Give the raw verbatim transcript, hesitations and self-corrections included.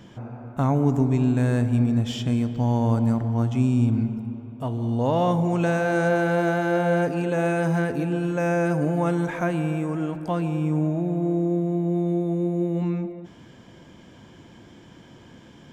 أعوذ بالله من الشيطان الرجيم. الله لا إله إلا هو الحي القيوم